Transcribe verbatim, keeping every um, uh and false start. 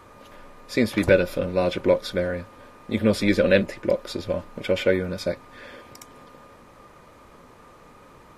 Seems to be better for larger blocks of area. You can also use it on empty blocks as well, which I'll show you in a sec.